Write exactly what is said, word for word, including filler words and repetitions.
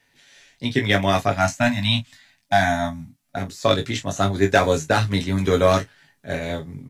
این که میگم موفق هستن یعنی سال پیش مثلا حدود دوازده میلیون دلار